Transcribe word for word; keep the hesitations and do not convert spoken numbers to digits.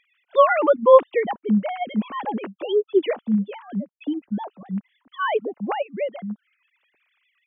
Flora was bolstered up in bed and had on a dainty dressing gown of pink muslin tied with white ribbon.